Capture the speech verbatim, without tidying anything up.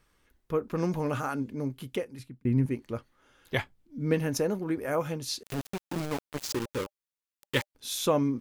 på, på nogle punkter har han nogle gigantiske blindevinkler. Ja. Men hans andet problem er jo hans, hans enorme selvtag, ja. som